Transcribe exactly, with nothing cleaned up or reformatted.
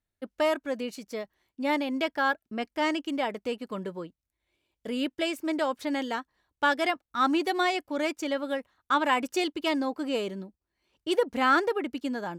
Repair പ്രതീക്ഷിച്ച് ഞാൻ എൻറെ കാർ മെക്കാനിക്കിൻറെ അടുത്തേക്ക് കൊണ്ടുപോയി, റീപ്ളേസ്മെന്റ് ഓപ്ഷനല്ല പകരം അമിതമായ കുറെ ചിലവുകൾ അവർ അടിച്ചേൽപ്പിക്കാൻ നോക്കുകയായിരുന്നു. ഇത് ഭ്രാന്ത് പിടിപ്പിക്കുന്നതാണ്.